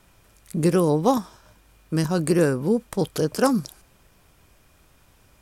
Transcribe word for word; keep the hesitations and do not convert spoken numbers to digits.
Grova, me har grøvo potetran.